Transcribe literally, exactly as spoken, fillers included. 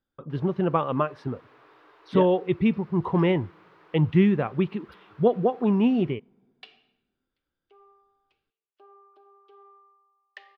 There's nothing about a maximum. So yeah. if people can come in and do that, we can. What what we need is